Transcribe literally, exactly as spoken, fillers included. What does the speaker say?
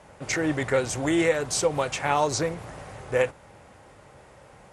Because we had so much housing that